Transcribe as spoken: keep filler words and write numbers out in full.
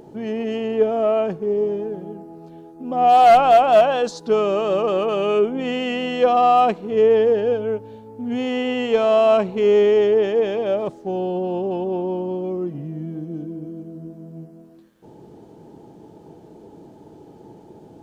we are here. Master, we are here. We are here for you.